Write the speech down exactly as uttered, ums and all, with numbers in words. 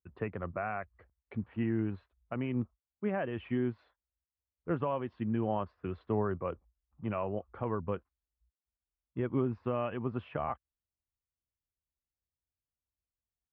taken aback, confused. I mean, we had issues. There's obviously nuance to the story, but, you know, I won't cover, but it was, uh, it was a shock.